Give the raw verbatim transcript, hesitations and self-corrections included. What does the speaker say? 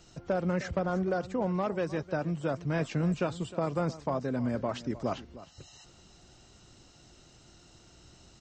Şübhələnirlər ki, onlar vəziyyətlərini düzəltmək üçün casuslardan istifadə eləməyə başlayıblar.